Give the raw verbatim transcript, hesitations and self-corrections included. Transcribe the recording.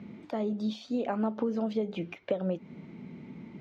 à édifier un imposant viaduc permettant